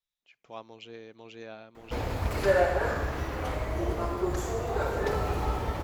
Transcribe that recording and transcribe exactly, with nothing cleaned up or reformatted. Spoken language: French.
Tu pourras manger, manger à manger avec.